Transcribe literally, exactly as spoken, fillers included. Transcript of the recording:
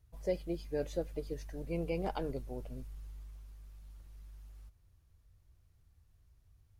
Hauptsächlich wirtschaftliche Studiengänge angeboten.